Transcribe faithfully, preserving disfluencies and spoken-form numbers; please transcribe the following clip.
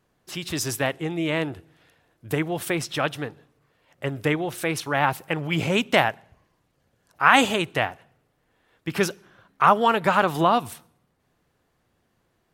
teaches is that in the end, they will face judgment and they will face wrath. And we hate that. I hate that because I want a God of love.